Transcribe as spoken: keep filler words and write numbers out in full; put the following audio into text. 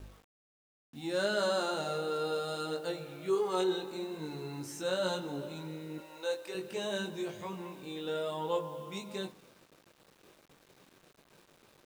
يا أيها الإنسان إنك كادح إلى ربك